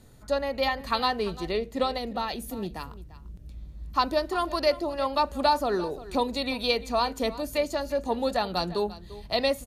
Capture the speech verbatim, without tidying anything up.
발전에 대한 강한 의지를 드러낸 바 있습니다. 한편 트럼프 대통령과 불화설로 경질 위기에 처한 제프 세션스 법무장관도 엠에스